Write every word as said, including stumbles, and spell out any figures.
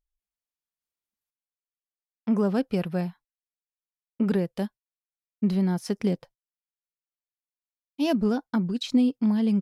Глава первая. Грета. двенадцать лет. Я была обычной маленькой